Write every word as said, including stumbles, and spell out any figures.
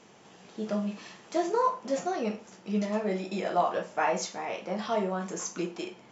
he told me just now just now you you never really eat a lot of the fries right then how you want to split it